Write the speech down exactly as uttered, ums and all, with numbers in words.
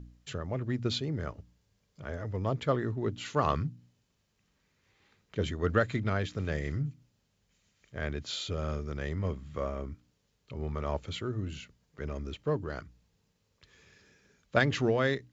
Sir, I want to read this email. I, I will not tell you who it's from, because you would recognize the name, and it's uh, the name of uh, a woman officer who's been on this program. Thanks, Roy.